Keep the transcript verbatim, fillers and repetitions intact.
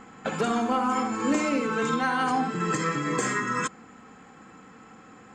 I don't want to leave it now.